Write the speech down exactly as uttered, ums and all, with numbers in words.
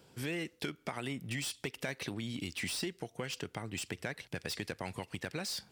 Je vais te parler du spectacle, oui, et tu sais pourquoi je te parle du spectacle ? Bah parce que t'as pas encore pris ta place.